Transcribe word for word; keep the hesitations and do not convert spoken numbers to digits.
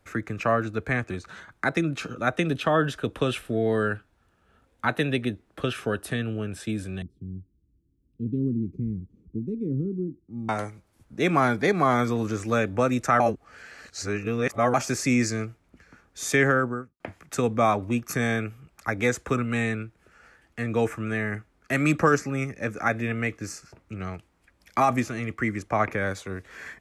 freaking Chargers, the Panthers. I think the, I think the Chargers could push for. I think they could push for a ten-win season next year if they were to get Cam. If they get Herbert, uh, they might they might as well just let Buddy Tyrell. So let's watch the season. Sit Herbert till about week ten. I guess put him in and go from there. And me personally, if I didn't make this, you know, obviously any previous podcast or